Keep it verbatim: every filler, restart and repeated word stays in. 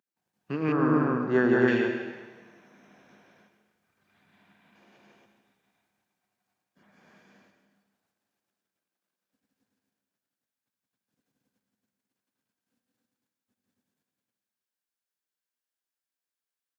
Mhm, iya iya iya.